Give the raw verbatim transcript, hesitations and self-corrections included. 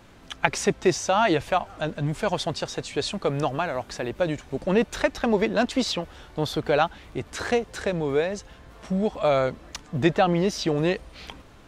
accepter ça et à, faire, à nous faire ressentir cette situation comme normale alors que ça ne l'est pas du tout. Donc on est très très mauvais, l'intuition dans ce cas-là est très très mauvaise pour euh, déterminer si on est